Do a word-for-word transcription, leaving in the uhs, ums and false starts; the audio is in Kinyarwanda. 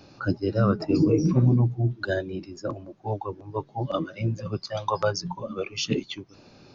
bakagera baterwa ipfunwe no kuganiriza umukobwa bumva ko abarenzeho cyangwa bazi ko abarusha icyubahiro